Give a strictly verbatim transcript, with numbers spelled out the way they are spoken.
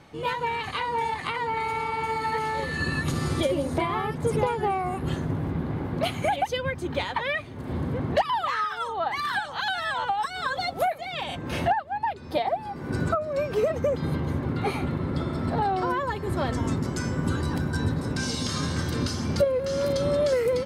Never, ever, ever getting back together. You two were together? No! No! No! Oh, oh, that's we're, sick! No, we're not gay? Oh my goodness. Oh, oh I like this one.